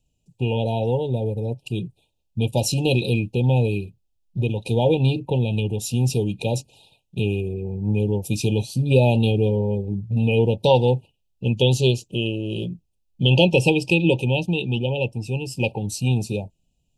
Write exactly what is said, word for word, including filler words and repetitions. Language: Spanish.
explorado, la verdad que me fascina el, el tema de, de lo que va a venir con la neurociencia, ubicás, eh, neurofisiología, neuro, neuro todo. Entonces, eh, me encanta, ¿sabes qué? Lo que más me, me llama la atención es la conciencia.